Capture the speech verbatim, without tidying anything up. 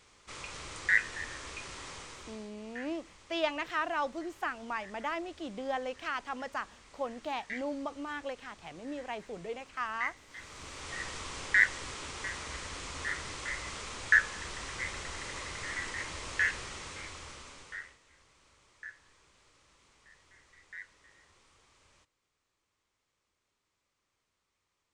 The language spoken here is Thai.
อืมเตียงนะคะเราเพิ่งสั่งใหม่มาได้ไม่กี่เดือนเลยค่ะทำมาจากขนแกะนุ่มมากๆเลยค่ะแถมไม่มีไรฝุ่นด้วยนะคะ